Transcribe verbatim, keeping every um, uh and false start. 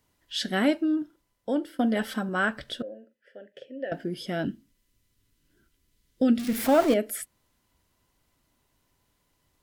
Schreiben und von der Vermarktung von Kinderbüchern. Und bevor wir jetzt